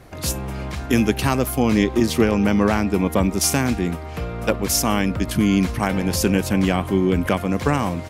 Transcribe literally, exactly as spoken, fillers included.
in the California-Israel Memorandum of Understanding that was signed between Prime Minister Netanyahu and Governor Brown.